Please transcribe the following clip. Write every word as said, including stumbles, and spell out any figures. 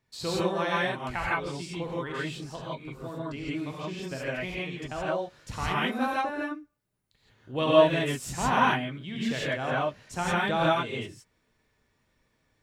So reliant on capital C corporations to help me perform daily functions that I can't even tell time without them? Well, then it's time you checked out Time dot is.